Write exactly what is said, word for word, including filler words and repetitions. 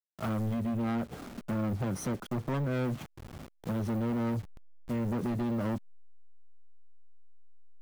um, you do not um, have sex with one of as a no-no, and what they did in the